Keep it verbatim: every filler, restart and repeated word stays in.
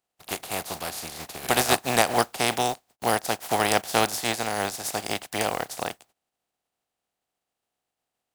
get canceled by C Z T V. But is it network cable where it's like forty episodes a season, or is this like H B O where it's like